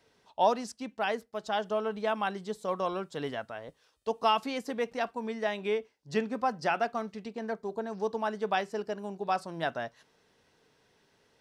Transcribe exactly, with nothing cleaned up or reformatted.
और इसकी प्राइस पचास डॉलर या मान लीजिए सौ डॉलर चले जाता है, तो काफी ऐसे व्यक्ति आपको मिल जाएंगे जिनके पास ज्यादा क्वांटिटी के अंदर टोकन है, वो तो मान लीजिए बाय सेल करेंगे, उनको बात समझ में आता है।